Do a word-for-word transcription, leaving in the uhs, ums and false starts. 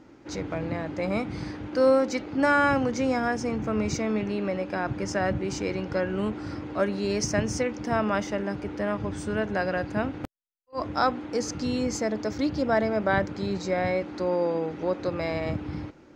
बच्चे पढ़ने आते हैं। तो जितना मुझे यहाँ से इंफॉर्मेशन मिली मैंने कहा आपके साथ भी शेयरिंग कर लूँ। और ये सनसेट था, माशाल्लाह कितना खूबसूरत लग रहा था। तो अब इसकी सैर तफरीह के बारे में बात की जाए तो वो तो मैं